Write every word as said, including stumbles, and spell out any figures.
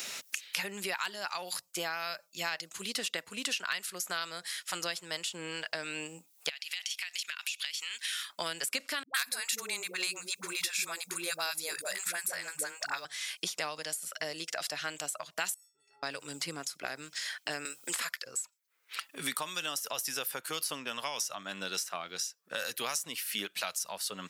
können wir alle auch der, ja, dem politisch, der politischen Einflussnahme von solchen Menschen ähm, ja, die Wertigkeit nicht mehr absprechen. Und es gibt keine aktuellen Studien, die belegen, wie politisch manipulierbar wir über InfluencerInnen sind. Aber ich glaube, dass es äh, liegt auf der Hand, dass auch das mittlerweile, um im Thema zu bleiben, ähm, ein Fakt ist. Wie kommen wir denn aus, aus dieser Verkürzung denn raus am Ende des Tages? Äh, du hast nicht viel Platz auf so einem